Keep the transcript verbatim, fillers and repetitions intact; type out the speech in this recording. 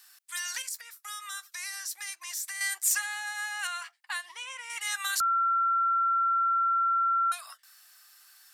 Release me from my fears, make me stand tall. I need it in my